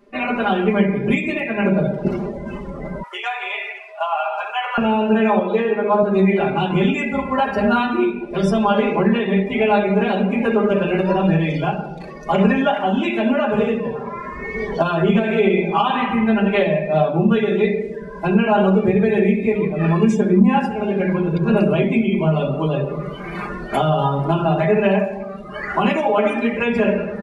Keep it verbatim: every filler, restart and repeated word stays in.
ಕನ್ನಡತನ ultimately ಪ್ರೀತಿನೇ ಕನ್ನಡತನ. ಹೀಗಾಗಿ ಕನ್ನಡತನ ಅಂದ್ರೆ ನಾವು ಒಳ್ಳೆ ಇರಬೇಕಂತದ್ದು ಏನಿಲ್ಲ. ನಾನು ಎಲ್ಲಿದ್ರು ಕೂಡ ಚೆನ್ನಾಗಿ ಕೆಲಸ ಮಾಡಿ ಒಳ್ಳೆ ವ್ಯಕ್ತಿಗಳಾಗಿದ್ರೆ ಅದಕ್ಕಿಂತ ದೊಡ್ಡ ಕನ್ನಡತನ ಬೇರೆ ಇಲ್ಲ. ಅದರಿಂದ ಅಲ್ಲಿ ಕನ್ನಡ ಬೆಳೆಯುತ್ತೆ. ಹೀಗಾಗಿ ಆ ರೀತಿಯಿಂದ ನನಗೆ ಮುಂಬೈಯಲ್ಲಿ ಕನ್ನಡ ಅನ್ನೋದು ಬೇರೆ ಬೇರೆ ರೀತಿಯಲ್ಲಿ ನನ್ನ ಮನುಷ್ಯ ವಿನ್ಯಾಸಗಳಲ್ಲಿ ಕಂಡುಬಂದಿದ್ದರಿಂದ ನನ್ನ ರೈಟಿಂಗಿಗೆ ಬಹಳ ಅನುಕೂಲ ಆಯಿತು. ನನ್ನ ಯಾಕಂದ್ರೆ ಮನೆಗೂ ವಾಟ್ ಈಸ್ ಲಿಟ್ರೇಚರ್